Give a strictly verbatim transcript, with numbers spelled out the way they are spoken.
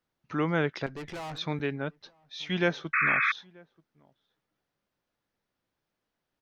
Le diplôme avec la déclaration des notes suit la soutenance.